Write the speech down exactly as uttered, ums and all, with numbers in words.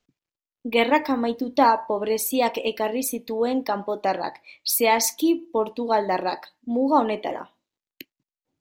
Gerrak amaituta, pobreziak ekarri zituen kanpotarrak, zehazki portugaldarrak, muga honetara.